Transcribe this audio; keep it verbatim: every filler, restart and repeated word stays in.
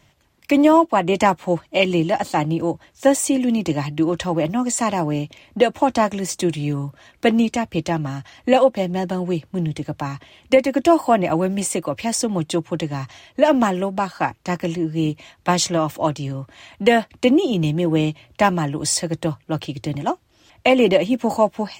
ကညောပွားဒေတာဖိုအဲလီလအစာနီအိုသစီလူနီတကဒူအိုထော်ဝဲနော့ကစားတာဝဲဒဖော်တာဂလစတူဒီယိုပနီတာဖေတာမှာလက်အိုဖဲမဲလ်ဘန်ဝေးမနူတကပါဒတကတော့ခေါ်နေအဝဲမစ်စစ်ကိုဖျက်ဆုမချိုဖို့တကလက်အမလောဘခတာကလူရီ Bachelor of Audio ဒတနီနေမြဝဲတာမလို့စကတော့လော်ခိကတဲ့နော်အဲလေဒဟီဖိုခေါဖို